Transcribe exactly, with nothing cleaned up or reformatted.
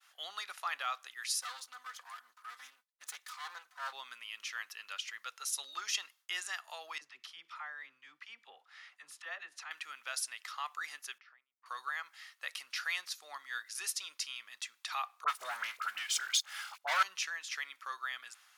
only to find out that your sales numbers aren't improving. It's a common problem in the insurance industry, but the solution isn't always to keep hiring new people. Instead, it's time to invest in a comprehensive training program that can transform your existing team into top-performing producers. Our insurance training program is